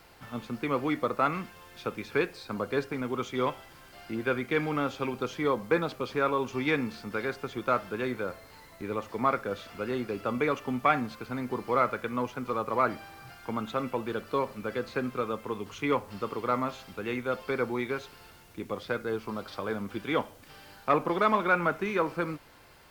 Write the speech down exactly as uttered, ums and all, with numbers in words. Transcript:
Ens sentim avui, per tant, satisfets amb aquesta inauguració i dediquem una salutació ben especial als oients d'aquesta ciutat de Lleida i de les comarques de Lleida i també als companys que s'han incorporat a aquest nou centre de treball, començant pel director d'aquest centre de producció de programes de Lleida, Pere Buigas, qui per cert és un excel·lent amfitrió. El programa El Gran Matí el fem